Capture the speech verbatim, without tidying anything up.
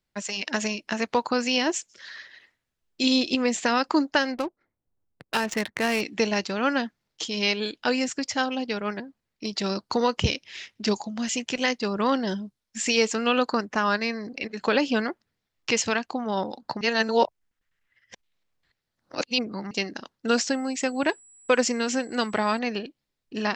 hace, hace, hace pocos días y, y me estaba contando acerca de, de La Llorona, que él había escuchado La Llorona y yo como que, yo como así que La Llorona, si eso no lo contaban en, en el colegio, ¿no? Que eso era como, como era algo limbo, leyenda. No estoy muy segura, pero si no se nombraban el, la,